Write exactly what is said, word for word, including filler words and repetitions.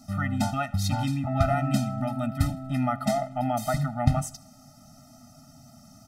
Pretty butt, she give me what I need. Rolling through in my car, on my bike or on my st